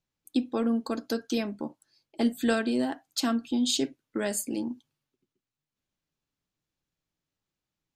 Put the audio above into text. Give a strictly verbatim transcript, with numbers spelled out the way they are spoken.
Y por un corto tiempo, el Florida Championship Wrestling.